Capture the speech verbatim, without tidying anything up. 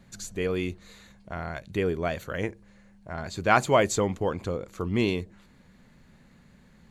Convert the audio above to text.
daily uh, daily life, right? Uh, so that's why it's so important to, for me